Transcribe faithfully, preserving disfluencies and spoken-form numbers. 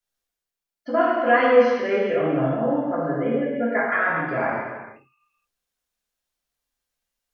Twa frijers freegje om de hân fan de lieflike Abigail.